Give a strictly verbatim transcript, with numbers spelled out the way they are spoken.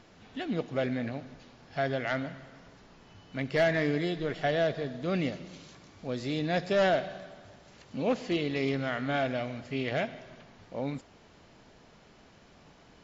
لم يقبل منه هذا العمل. من كان يريد الحياة الدنيا وزينتها نوفي إليهم أعمالهم فيها وهم